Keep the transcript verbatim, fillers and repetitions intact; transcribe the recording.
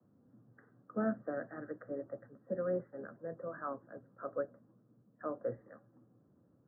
Glasser advocated the consideration of mental health as a public health issue.